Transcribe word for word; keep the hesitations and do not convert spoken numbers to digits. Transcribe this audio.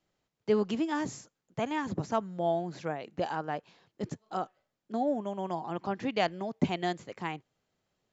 They were giving us telling us about some malls, right? That are like it's uh no no no no. On the contrary, there are no tenants that kind.